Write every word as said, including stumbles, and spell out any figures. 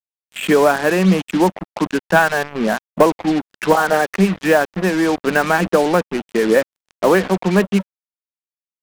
شێوە هەرێمێکی وەکو کوردستانە نییە، بەڵکو تواناکەی زیاترەوێ و بنەمای دەوڵەتێکەوێ. ئەوەی حکوومەتی